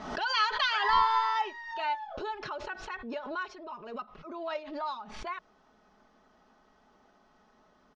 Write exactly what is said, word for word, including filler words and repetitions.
ก็แล้วแต่เลยแกเพื่อนเขาแซ่บๆเยอะมากฉันบอกเลยว่ารวยหล่อแซ่บ